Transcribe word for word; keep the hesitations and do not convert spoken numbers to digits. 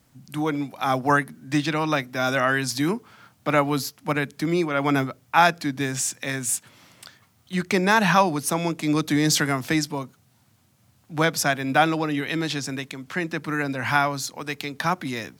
doing uh, work digital like the other artists do. But I was, what I, to me, what I want to add to this is you cannot help with someone can go to your Instagram, Facebook website and download one of your images and they can print it, put it in their house, or they can copy it.